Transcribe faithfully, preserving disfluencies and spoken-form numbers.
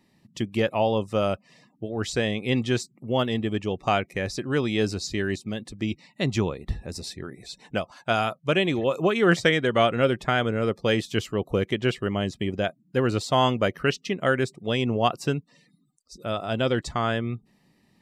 to get all of uh, what we're saying in just one individual podcast. It really is a series meant to be enjoyed as a series. No, uh, but anyway, what, what you were saying there about another time and another place, just real quick, it just reminds me of that. There was a song by Christian artist Wayne Watson, uh, Another Time